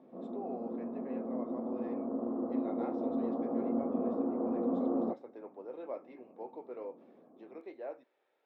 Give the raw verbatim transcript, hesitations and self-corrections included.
Esto, gente que haya trabajado en, en la NASA o se haya especializado en este tipo de cosas, pues hasta te lo puede rebatir un poco, pero yo creo que ya